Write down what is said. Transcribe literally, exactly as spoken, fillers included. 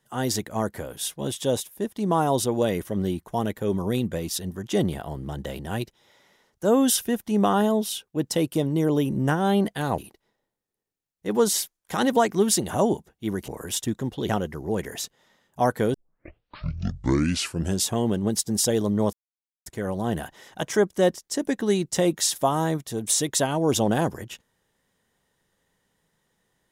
Isaac Arcos, was just fifty miles away from the Quantico Marine Base in Virginia on Monday night. Those fifty miles would take him nearly nine hours. It was kind of like losing hope, he records to complete counted to Reuters. Arcos the base from his home in Winston-Salem, North Carolina, a trip that typically takes five to six hours on average.